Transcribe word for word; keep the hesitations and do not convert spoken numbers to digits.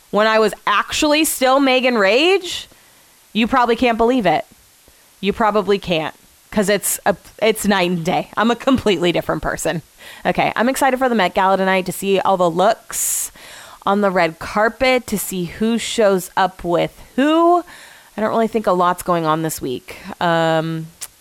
when I was actually still Megan Rage, you probably can't believe it. You probably can't, because it's a, it's night and day. I'm a completely different person. Okay, I'm excited for the Met Gala tonight to see all the looks on the red carpet, to see who shows up with who. I don't really think a lot's going on this week. Um,